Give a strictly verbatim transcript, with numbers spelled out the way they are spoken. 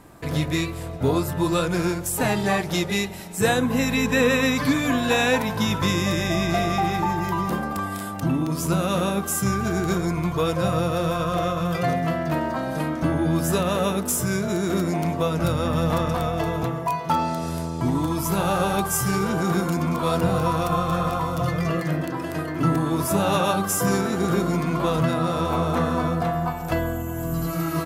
gibi, boz bulanık seller gibi, zemheride güller gibi. Uzaksın bana, uzaksın bana, uzaksın bana, uzaksın bana.